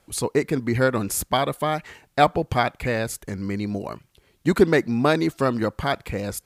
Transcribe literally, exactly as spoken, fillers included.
so it can be heard on Spotify, Apple Podcasts, and many more. You can make money from your podcast